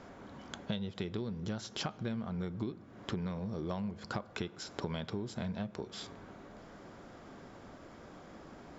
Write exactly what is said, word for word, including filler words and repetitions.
And if they don't, just chuck them under good to know along with cupcakes, tomatoes and apples.